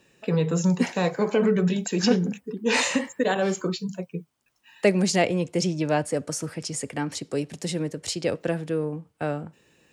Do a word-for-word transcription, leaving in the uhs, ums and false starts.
Mně to zní teďka jako opravdu dobrý cvičení, který si ráda vyzkouším taky. Tak možná i někteří diváci a posluchači se k nám připojí, protože mi to přijde opravdu uh,